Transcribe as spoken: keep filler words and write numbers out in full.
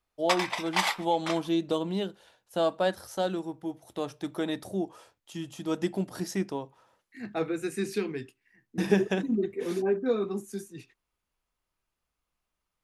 Ouais, où tu vas juste pouvoir manger et dormir, ça va pas être ça le repos pour toi. Je te connais trop. Tu, tu dois décompresser, toi. Ah bah ça c'est sûr, mec. Mais toi aussi, mec, on est un peu dans ce souci.